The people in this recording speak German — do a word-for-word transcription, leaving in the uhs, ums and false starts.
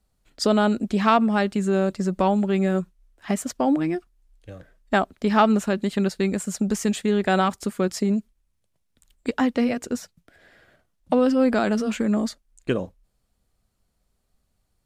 sondern die haben halt diese, diese Baumringe. Heißt das Baumringe? Ja. Ja, die haben das halt nicht und deswegen ist es ein bisschen schwieriger nachzuvollziehen, wie alt der jetzt ist. Aber ist auch egal, das sah schön aus. Genau.